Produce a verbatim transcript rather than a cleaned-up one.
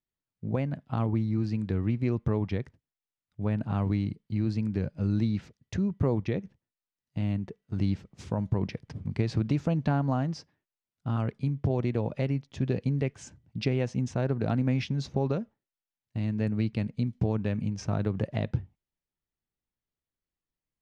when are we using the reveal project, when are we using the leave to project and leave from project. Okay, so different timelines are imported or added to the index dot J S inside of the animations folder, and then we can import them inside of the app.